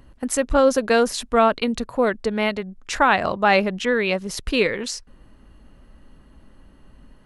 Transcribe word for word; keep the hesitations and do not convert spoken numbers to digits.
And suppose a ghost brought into court demanded trial by a jury of his peers.